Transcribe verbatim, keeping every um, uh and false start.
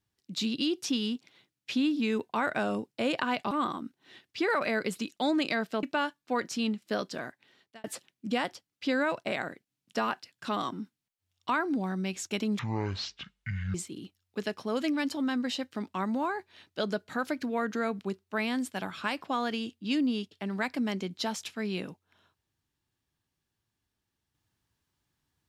G E T P U R O A I R. Puro Air is the only air filter with HEPA fourteen filter. That's get puro air dot com. Armoire makes getting dressed easy. With a clothing rental membership from Armoire, build the perfect wardrobe with brands that are high quality, unique, and recommended just for you.